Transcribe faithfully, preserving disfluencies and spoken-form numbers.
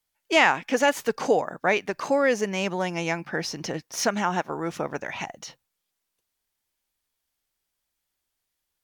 Yeah, because that's the core, right? The core is enabling a young person to somehow have a roof over their head.